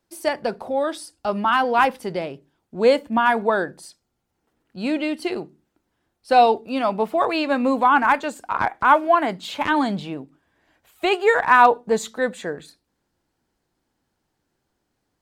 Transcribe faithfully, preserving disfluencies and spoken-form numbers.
set the course of my life today with my words. You do too. So, you know, before we even move on, I just, I, I want to challenge you. Figure out the scriptures.